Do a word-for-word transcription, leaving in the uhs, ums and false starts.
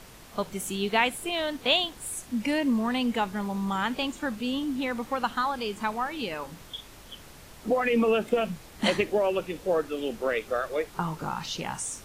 Hope to see you guys soon. Thanks. Good morning, Governor Lamont. Thanks for being here before the holidays. How are you? Good morning, Melissa. I think we're all looking forward to a little break, aren't we? Oh, gosh, yes.